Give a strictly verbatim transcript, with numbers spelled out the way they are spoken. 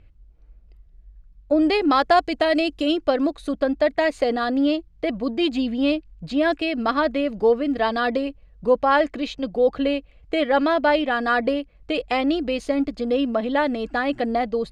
उं'दे माता पिता ने केईं प्रमुख सुतैंतरता सैनानियें ते बुद्धिजीवियें जि'यां के महादेव गोविंद रानाडे, गोपाल कृष्ण गोखले ते रमाबाई रानाडे ते एनी बेसेंट जनेही महिला नेताएं कन्नै दोस्ती कीती।